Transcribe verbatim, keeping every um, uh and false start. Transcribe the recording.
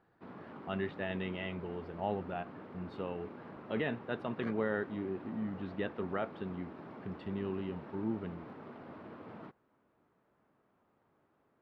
understanding angles and all of that. And so again, that's something where you you just get the reps and you continually improve and